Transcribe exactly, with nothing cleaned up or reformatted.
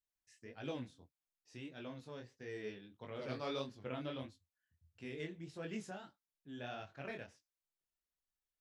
este, Alonso, ¿sí? Alonso, este, el corredor Fernando Alonso. Fernando Alonso, que él visualiza las carreras.